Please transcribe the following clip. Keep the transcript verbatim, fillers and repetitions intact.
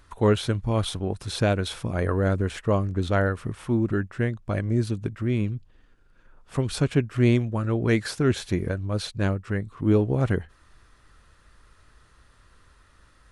Of course, impossible to satisfy a rather strong desire for food or drink by means of the dream. From such a dream one awakes thirsty and must now drink real water.